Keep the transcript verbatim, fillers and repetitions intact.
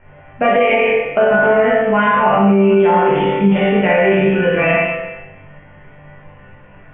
But there's a bonus one called Immunity Gel, which is injected directly into the breast.